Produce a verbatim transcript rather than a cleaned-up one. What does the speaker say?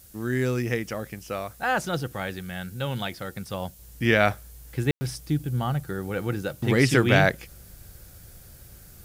really hates Arkansas. That's not surprising, man. No one likes Arkansas. Yeah. Because they have a stupid moniker. What What is that? Pig Razorback. Suey?